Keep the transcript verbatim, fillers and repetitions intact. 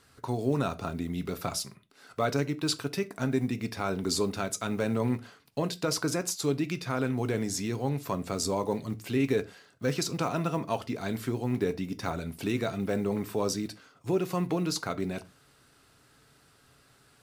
Corona-Pandemie befassen. Weiter gibt es Kritik an den digitalen Gesundheitsanwendungen und das Gesetz zur digitalen Modernisierung von Versorgung und Pflege, welches unter anderem auch die Einführung der digitalen Pflegeanwendungen vorsieht, wurde vom Bundeskabinett